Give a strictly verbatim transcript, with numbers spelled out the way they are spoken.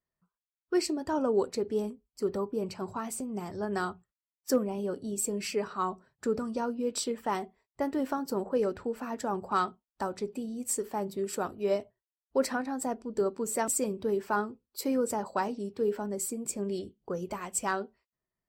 为什么到了我这边就都变成花心男了呢？纵然有异性示好，主动邀约吃饭，但对方总会有突发状况，导致第一次饭局爽约。我常常在不得不相信对方，却又在怀疑对方的心情里鬼打墙。